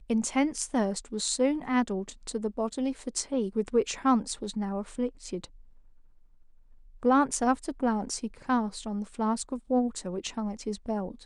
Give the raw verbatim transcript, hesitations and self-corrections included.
Intense thirst was soon added to the bodily fatigue with which Hans was now afflicted. Glance after glance he cast on the flask of water which hung at his belt.